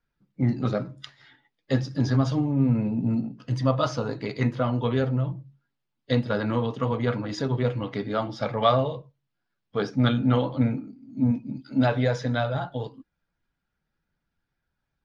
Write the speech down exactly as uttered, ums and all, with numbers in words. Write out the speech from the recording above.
O sea, encima, son, encima pasa de que entra un gobierno, entra de nuevo otro gobierno, y ese gobierno que, digamos, ha robado, pues no, no nadie hace nada, o